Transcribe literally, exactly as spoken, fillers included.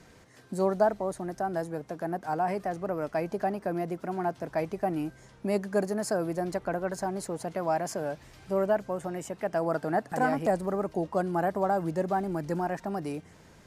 जोरदार पाऊस होण्याचा अंदाज व्यक्त करण्यात आला आहे। त्याचबरोबर काही ठिकाणी कमी अधिक प्रमाणात तर काही ठिकाणी मेघगर्जनेसह विजांच्या कडकडाटासह आणि सोसाट्या वाऱ्यासह जोरदार पाऊस होण्याची शक्यता वर्तवण्यात आली आहे। त्याचबरोबर कोकण, मराठवाडा, विदर्भ आणि मध्य महाराष्ट्रामध्ये